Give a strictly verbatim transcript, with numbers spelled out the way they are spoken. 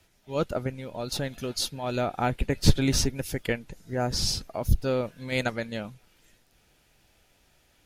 Worth Avenue also includes smaller, architecturally significant villas off the main avenue.